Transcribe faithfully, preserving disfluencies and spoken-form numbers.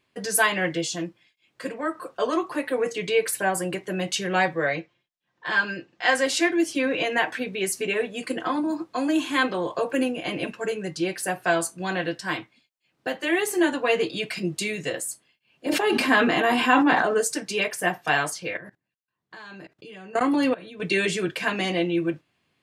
the Designer Edition, could work a little quicker with your D X files and get them into your library. Um, as I shared with you in that previous video, you can only handle opening and importing the D X F files one at a time. But there is another way that you can do this. If I come and I have my, a list of D X F files here, um, you know, normally what you would do is you would come in and you would